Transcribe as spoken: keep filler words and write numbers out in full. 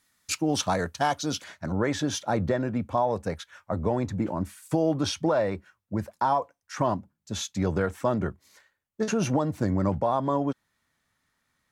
schools, higher taxes, and racist identity politics are going to be on full display without Trump to steal their thunder. This was one thing when Obama was